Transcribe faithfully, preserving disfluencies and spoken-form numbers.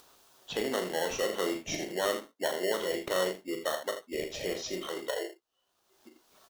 請問我想去荃灣環窩仔街要搭乜嘢車先去到？